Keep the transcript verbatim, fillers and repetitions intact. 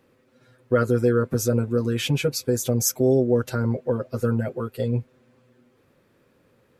Rather, they represented relationships based on school, wartime, or other networking.